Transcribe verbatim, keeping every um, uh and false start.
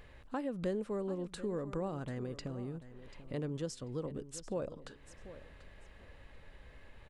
I have been for a little tour abroad, I may tell you, and am just a little bit spoiled.